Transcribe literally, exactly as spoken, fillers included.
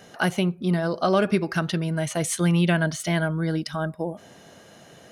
I think, you know, a lot of people come to me and they say, Selena, you don't understand, I'm really time poor.